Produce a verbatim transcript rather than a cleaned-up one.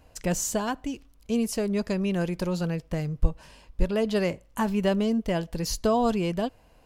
Scassati, inizio il mio cammino a ritroso nel tempo per leggere avidamente altre storie ed